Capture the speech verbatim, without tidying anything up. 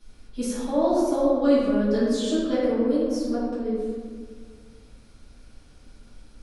His whole soul wavered and shook like a wind-swept leaf.